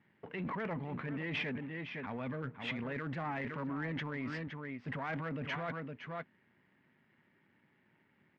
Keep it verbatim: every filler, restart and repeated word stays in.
in critical condition. However, she later died from her injuries. The driver of the truck